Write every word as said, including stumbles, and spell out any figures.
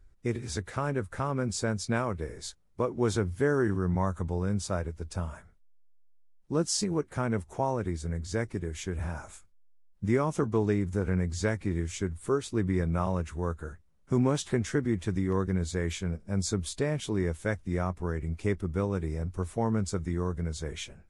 It is a kind of common sense nowadays, but was a very remarkable insight at the time. Let's see what kind of qualities an executive should have. The author believed that an executive should firstly be a knowledge worker, who must contribute to the organization and substantially affect the operating capability and performance of the organization.